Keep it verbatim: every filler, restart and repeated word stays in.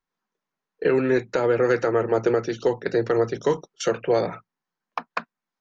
Ehun eta berrogeita hamar matematikok eta informatikok sortua da.